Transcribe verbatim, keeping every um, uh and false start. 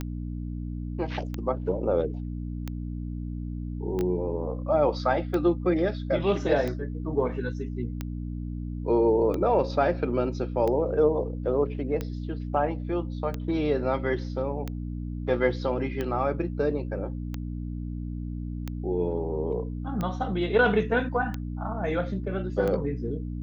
Que bacana, velho. O... Ah, o Seinfeld eu conheço, cara. E você aí, o que, é que tu gosta de assistir? O... Não, o Seinfeld, mano, você falou, eu, eu cheguei a assistir o Seinfeld, só que na versão, que a versão original é britânica, né? O... Ah, não sabia. Ele é britânico, é? Ah, eu achei que era dos Estados Unidos, ele.